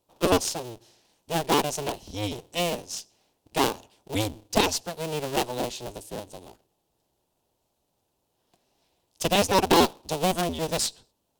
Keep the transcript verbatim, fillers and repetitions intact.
awesome their God is and that he is God. We desperately need a revelation of the fear of the Lord. Today's not about delivering you this